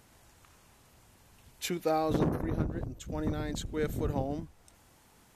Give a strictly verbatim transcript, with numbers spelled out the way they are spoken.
two thousand three hundred twenty-nine square foot home